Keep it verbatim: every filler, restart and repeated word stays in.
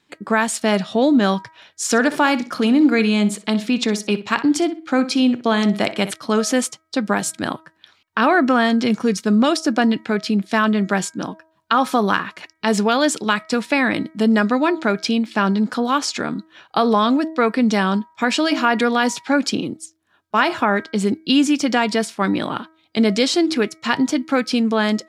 grass-fed whole milk, certified clean ingredients, and features a patented protein blend that gets closest to breast milk. Our blend includes the most abundant protein found in breast milk, alpha-lac, as well as lactoferrin, the number one protein found in colostrum, along with broken down, partially hydrolyzed proteins. ByHeart is an easy-to-digest formula. In addition to its patented protein blend,